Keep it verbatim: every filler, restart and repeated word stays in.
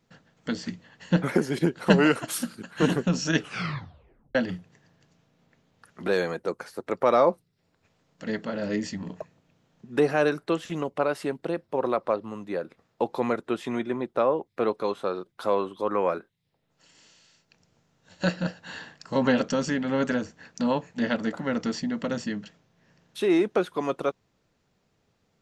Pues sí. Sí, obvio. Sí. Dale. Breve, me toca. ¿Estás preparado? Preparadísimo. Dejar el tocino para siempre por la paz mundial. O comer tocino ilimitado, pero causar caos global. Comer tocino, no me traes. No, dejar de comer tocino para siempre. Sí, pues como otra.